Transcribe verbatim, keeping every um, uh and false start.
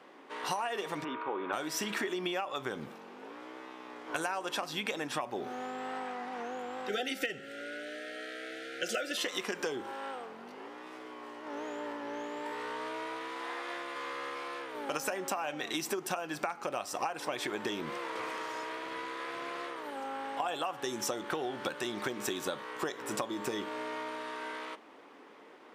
Hide it from people, you know, secretly meet up with him. Allow the chance of you getting in trouble. Do anything. There's loads of shit you could do. But at the same time, he still turned his back on us. I just want to shoot with Dean. I love Dean So Cool, but Dean Quincy's a prick to Tommy T.